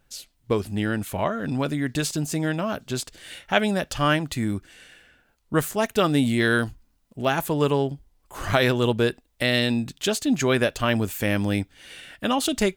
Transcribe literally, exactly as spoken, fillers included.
both near and far, and whether you're distancing or not. Just having that time to reflect on the year, laugh a little, cry a little bit, and just enjoy that time with family. And also take